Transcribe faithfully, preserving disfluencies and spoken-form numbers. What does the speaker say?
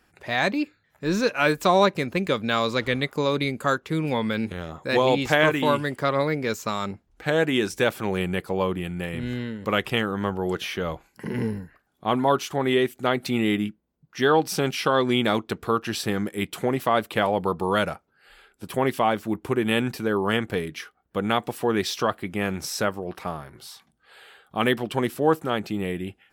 Patty? Is it? It's all I can think of now is like a Nickelodeon cartoon woman yeah. that well, he's Patty, performing Cunnilingus on. Patty is definitely a Nickelodeon name, mm. but I can't remember which show. On March twenty-eighth, nineteen eighty, Gerald sent Charlene out to purchase him a twenty-five caliber Beretta. The twenty-five would put an end to their rampage, but not before they struck again several times. On April twenty-fourth, nineteen eighty,